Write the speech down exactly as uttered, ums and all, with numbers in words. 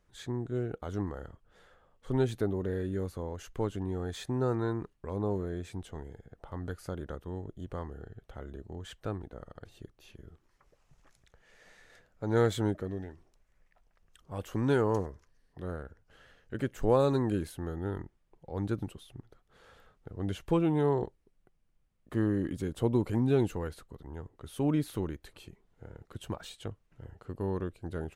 싱글 아줌마야. 소녀시대 노래에 이어서 슈퍼주니어의 신나는 런어웨이 신청해 밤백살이라도 이 밤을 달리고 싶답니다. 히읗히읗. 안녕하십니까 누님. 아 좋네요. 네, 이렇게 좋아하는 게 있으면은 언제든 좋습니다. 네, 근데 슈퍼주니어 그 이제 저도 굉장히 좋아했었거든요. 그 쏘리 쏘리 특히 네, 그 춤 아시죠? 네, 그거를 굉장히